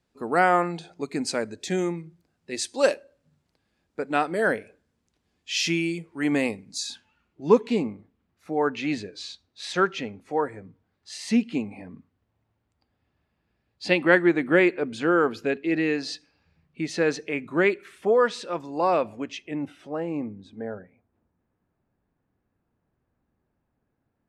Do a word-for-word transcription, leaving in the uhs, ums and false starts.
Look around, look inside the tomb. They split, but not Mary. She remains, looking for Jesus, searching for him, seeking him. Saint Gregory the Great observes that it is, he says, a great force of love which inflames Mary.